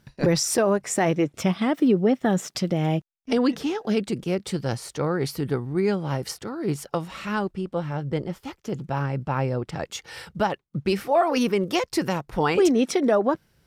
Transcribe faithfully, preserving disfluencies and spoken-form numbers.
We're so excited to have you with us today. And we can't wait to get to the stories, to the real-life stories of how people have been affected by BioTouch. But before we even get to that point... we need to know what